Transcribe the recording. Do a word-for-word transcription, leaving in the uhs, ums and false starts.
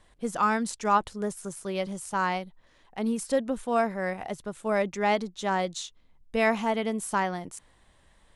His arms dropped listlessly at his side, and he stood before her as before a dread judge, bareheaded and silent.